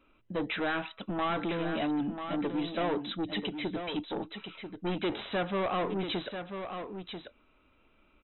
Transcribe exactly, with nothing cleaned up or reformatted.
the draft modeling and, and the results. We took it to the people. We did several outreaches. Several outreaches.